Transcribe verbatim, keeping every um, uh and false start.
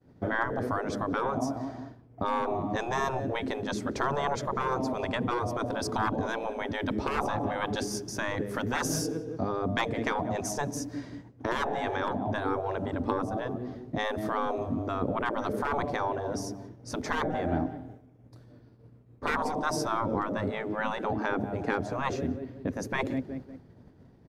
variable for underscore balance. Um, and then we can just return the underscore balance when the get balance method is called. And then when we do deposit, we would just say for this uh, bank account instance, add the amount that I want to be deposited, and from the whatever the from account is, subtract the amount. Problems with this, though, are that you really don't have encapsulation. If this bank